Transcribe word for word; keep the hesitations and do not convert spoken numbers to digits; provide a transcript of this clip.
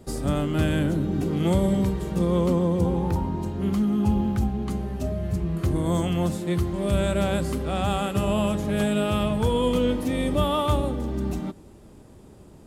Como si fuera esta noche la